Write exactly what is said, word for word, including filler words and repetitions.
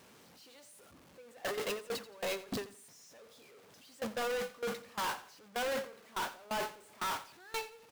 She just thinks everything is a toy, which is so cute. She's a very good cat. Very good cat. I like this cat. Hi.